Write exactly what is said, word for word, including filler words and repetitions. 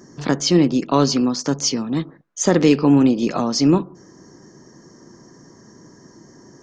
La frazione di Osimo-Stazione serve i comuni di Osimo,